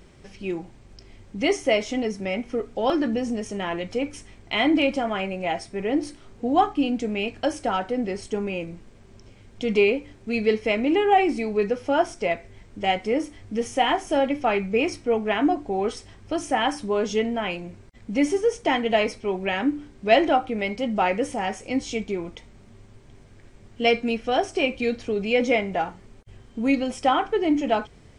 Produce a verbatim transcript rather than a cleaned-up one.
you. This session is meant for all the business analytics and data mining aspirants who are keen to make a start in this domain. Today, we will familiarize you with the first step, that is the S A S Certified Base Programmer course for S A S version nine. This is a standardized program well documented by the S A S Institute. Let me first take you through the agenda. We will start with introduction